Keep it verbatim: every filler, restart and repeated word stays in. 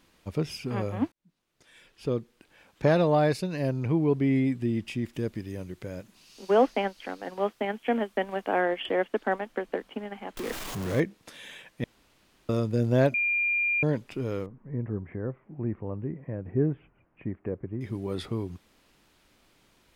office. Mm-hmm. Uh, so Pat Eliason, and who will be the chief deputy under Pat? Will Sandstrom, and Will Sandstrom has been with our sheriff's department for thirteen and a half years. Right. And, uh, then that current uh, interim sheriff, Leif Lundy, and his chief deputy, who was whom?